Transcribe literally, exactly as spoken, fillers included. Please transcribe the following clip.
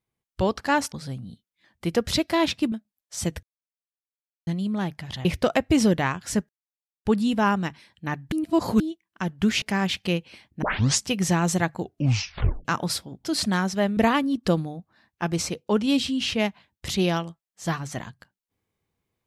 podcast pození. Tyto překážky setkaným lékařem. V těchto epizodách se podíváme na chuť a duškážky, na cestě k zázraku a osvou. To s názvem brání tomu, aby si od Ježíše přijal zázrak.